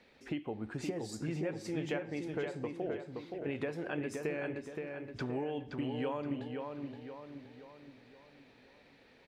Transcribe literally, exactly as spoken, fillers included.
people because he has, he's never seen a Japanese person before, and he doesn't understand the world beyond